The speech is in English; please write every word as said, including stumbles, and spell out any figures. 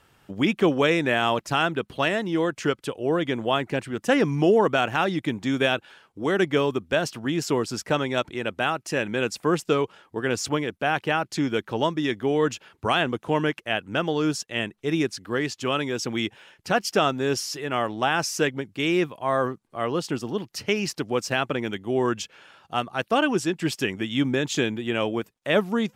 Week away now, time to plan your trip to Oregon wine country. We'll tell you more about how you can do that, where to go, the best resources coming up in about ten minutes. First, though, we're going to swing it back out to the Columbia Gorge. Brian McCormick at Memaloose and Idiot's Grace joining us. And we touched on this in our last segment, gave our, our listeners a little taste of what's happening in the Gorge. Um, I thought it was interesting that you mentioned, you know, with every